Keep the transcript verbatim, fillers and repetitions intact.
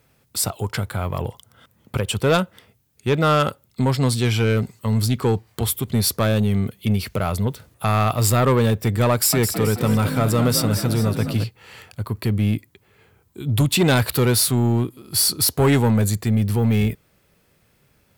sa očakávalo. Prečo teda? Jedna možnosť je, že on vznikol postupným spájaním iných prázdnot a zároveň aj tie galaxie, ktoré tam nachádzame, sa nachádzajú na takých ako keby dutinách, ktoré sú spojivou medzi tými dvomi